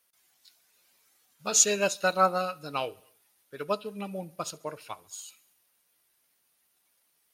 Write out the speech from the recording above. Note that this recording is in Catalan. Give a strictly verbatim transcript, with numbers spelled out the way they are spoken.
Va ser desterrada de nou, però va tornar amb un passaport fals.